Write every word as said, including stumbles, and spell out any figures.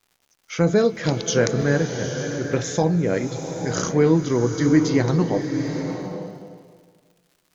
Rhyfel cartref America yw Brythoniaid y chwyldro diwydiannol.